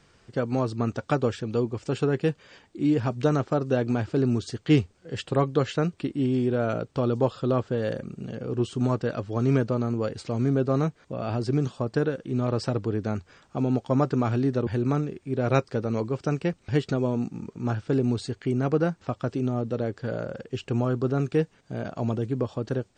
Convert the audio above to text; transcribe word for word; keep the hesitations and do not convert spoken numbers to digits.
که ما از منطقه داشتیم دو گفته شده که این هفده نفر در یک محفل موسیقی اشتراک داشتن که این طالبا خلاف رسومات افغانی میدانن و اسلامی میدانن و از همین خاطر اینا را سر بریدن. اما مقامات محلی در هلمند این را رد کردن و گفتن که هیچ نوع محفل موسیقی نبوده، فقط اینا در یک اجتماعی بودن که آمدگی به خاطر